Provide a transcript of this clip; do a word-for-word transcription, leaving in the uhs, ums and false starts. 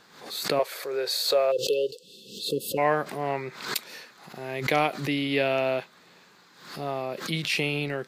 stuff for this uh, build so far. Um, I got the uh, uh, E-chain or